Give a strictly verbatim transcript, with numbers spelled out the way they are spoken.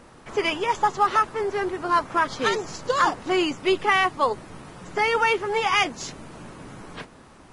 Yes, that's what happens when people have crashes. And stop! And please, be careful. Stay away from the edge.